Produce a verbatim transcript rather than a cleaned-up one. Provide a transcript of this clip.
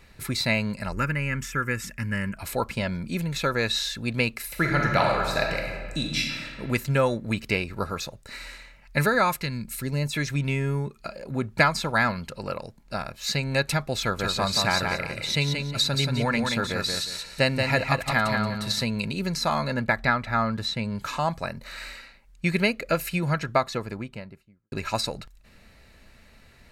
If we sang an eleven a.m. service and then a four p.m. evening service, we'd make three hundred dollars that day each, with no weekday rehearsal. And very often, freelancers we knew uh, would bounce around a little, uh, sing a temple service, service on, Saturday, on Saturday, sing, sing a Sunday, Sunday morning, morning service, service, then, then head, head uptown, uptown to sing an evensong, and then back downtown to sing Compline. You could make a few hundred bucks over the weekend if you really hustled.